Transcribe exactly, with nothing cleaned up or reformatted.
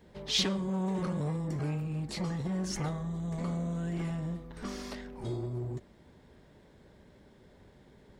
що робить не знає.